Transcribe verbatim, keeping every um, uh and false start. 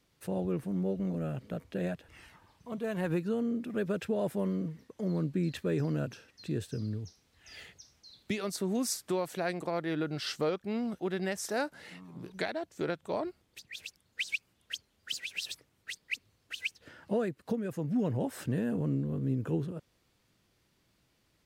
Vogel von Morgen oder das der. Und dann habe ich so ein Repertoire von um und bei zweihundert Tierstimmen nu. Bei uns zu Hus, da fliegen gerade die Schwölken oder Nester. Geht das? Wird das gehen? Oh, ich komme ja vom Bauernhof, ne? Und mein Groß